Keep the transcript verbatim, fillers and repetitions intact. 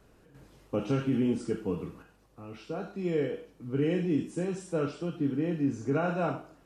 pa čak i vinske podrume. A šta ti je vrijedi cesta, što ti vrijedi zgrada,